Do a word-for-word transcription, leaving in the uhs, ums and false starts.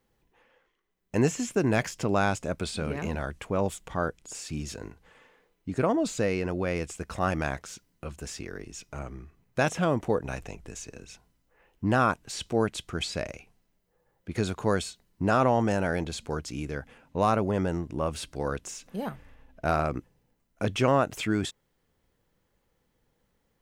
And this is the next to last episode yeah. in our twelve-part season. You could almost say, in a way, it's the climax of the series. Um, that's how important I think this is. Not sports per se. Because, of course, not all men are into sports either. A lot of women love sports. Yeah. Um, a jaunt through